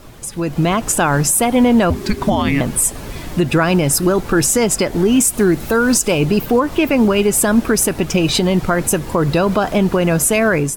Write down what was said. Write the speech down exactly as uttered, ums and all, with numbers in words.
with Maxar set in a note to clients. The dryness will persist at least through Thursday before giving way to some precipitation in parts of Cordoba and Buenos Aires.